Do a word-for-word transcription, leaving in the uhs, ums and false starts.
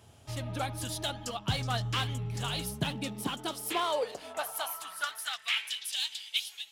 Im Drug-Zustand nur einmal angreifst, dann gibt's hart aufs Maul. Was hast du sonst erwartet, hä? Ich bin